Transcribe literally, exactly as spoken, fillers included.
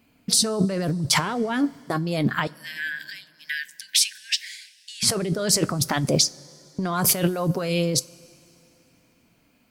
Beber mucha agua también ayuda a eliminar tóxicos y sobre todo ser constantes. No hacerlo pues